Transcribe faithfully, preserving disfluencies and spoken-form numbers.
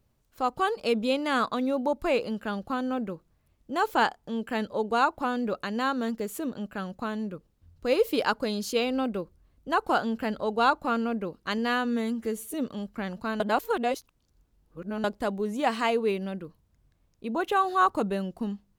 Fa kwan ebien a ɔnye wo bɔpuee nkrankwan no do, na fa nkran Oguaa kwan do anaa Mankasim nkrankwan do. Puei fi akwanhyia no do, na kɔ nkran Oguaa kwan no do anaa Mankasim nkrankwan no do. Doctor Busia Highway no do. Ibotwa ho akɔ benkum.